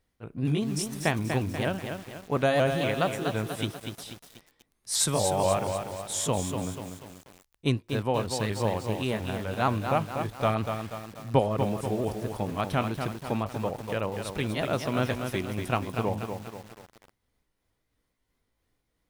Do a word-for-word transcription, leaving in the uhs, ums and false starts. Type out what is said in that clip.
minst fem gånger. Och där jag hela tiden fick svar som inte vare sig var det ena eller det andra, utan bara om att få återkomma. Kan du typ komma tillbaka då och springa där som en rättfylling fram och tillbaka.